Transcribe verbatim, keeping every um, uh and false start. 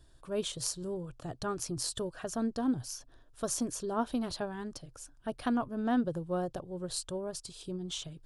Gracious Lord, that dancing stork has undone us, for since laughing at her antics, I cannot remember the word that will restore us to human shape.